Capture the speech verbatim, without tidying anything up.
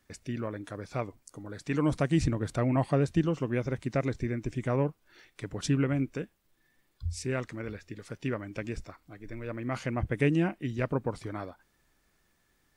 estilo al encabezado. Como el estilo no está aquí, sino que está en una hoja de estilos, lo que voy a hacer es quitarle este identificador, que posiblemente sea el que me dé el estilo. Efectivamente, aquí está. Aquí tengo ya mi imagen más pequeña y ya proporcionada.